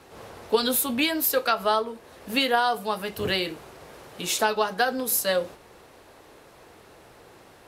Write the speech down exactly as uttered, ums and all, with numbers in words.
Quando subia no seu cavalo, virava um aventureiro. Está guardado no céu.